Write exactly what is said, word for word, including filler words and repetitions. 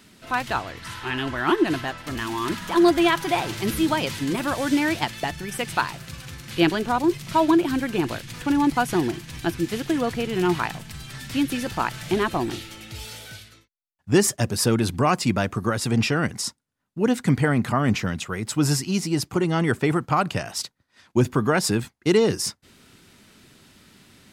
five dollars. I know where I'm going to bet from now on. Download the app today and see why it's never ordinary at Bet three sixty-five. Gambling problem? Call one eight hundred gambler. twenty-one plus only. Must be physically located in Ohio. T and C's apply. In-app only. This episode is brought to you by Progressive Insurance. What if comparing car insurance rates was as easy as putting on your favorite podcast? With Progressive, it is.